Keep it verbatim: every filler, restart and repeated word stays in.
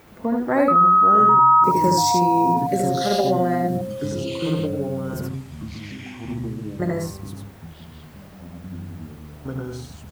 Important, right? Right. Because she is an incredible woman. Is an incredible woman. Menace. Menace.